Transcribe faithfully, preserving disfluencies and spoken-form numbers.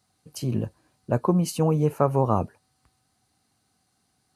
La commission y est favorable.